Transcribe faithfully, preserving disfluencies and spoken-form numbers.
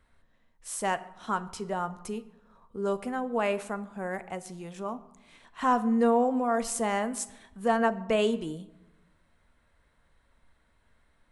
said Humpty Dumpty, looking away from her as usual. "Have no more sense than a baby."